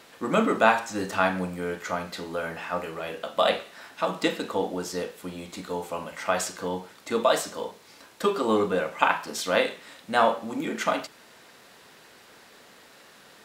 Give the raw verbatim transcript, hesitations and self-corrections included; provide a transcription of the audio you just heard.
Remember back to the time when you were trying to learn how to ride a bike. How difficult was it for you to go from a tricycle to a bicycle? Took a little bit of practice, right? Now, when you're trying to